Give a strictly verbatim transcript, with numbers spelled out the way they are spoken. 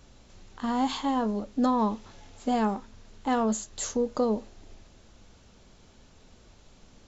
I have nowhere else to go.